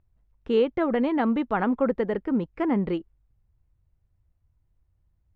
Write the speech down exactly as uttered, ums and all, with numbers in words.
கேட்ட உடனே நம்பி பணம் கொடுத்ததற்கு மிக்க நன்றி.